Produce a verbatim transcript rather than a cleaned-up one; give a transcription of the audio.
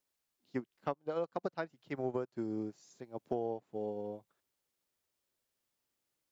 he would come. A couple of times he came over to Singapore for